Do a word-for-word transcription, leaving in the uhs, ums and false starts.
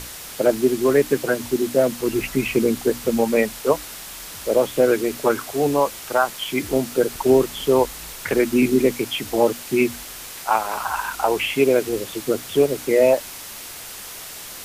tra virgolette tranquillità, un po' difficile in questo momento, però serve che qualcuno tracci un percorso credibile che ci porti a, a uscire da questa situazione che è